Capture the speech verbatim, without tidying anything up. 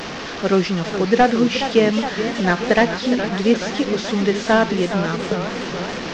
Rožno pod Radhoštěm na trati dvě stě osmdesát jedna.